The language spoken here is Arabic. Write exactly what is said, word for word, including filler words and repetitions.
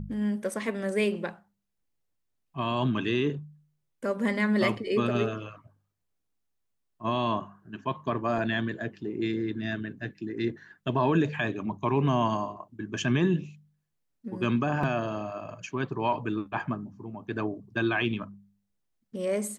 مم، انت صاحب مزاج بقى. اه، امال ايه؟ طب هنعمل اكل طب ايه طيب؟ اه آه، نفكر بقى نعمل اكل ايه، نعمل اكل ايه. طب هقول لك حاجه، مكرونه بالبشاميل، مم. وجنبها شويه رقاق باللحمه المفرومه كده، ودلعيني بقى. يس.